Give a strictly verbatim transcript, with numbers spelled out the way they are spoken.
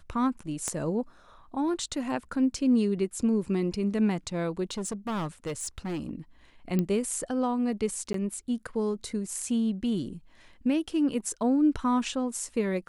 partly so, ought to have continued its movement in the matter which is above this plane, and this along a distance equal to C B, making its own partial spheric